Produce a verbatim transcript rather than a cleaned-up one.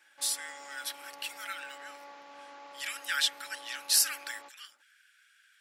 에서 해킹을 하려면 이런 야심가가 이런 짓을 하면 되겠구나.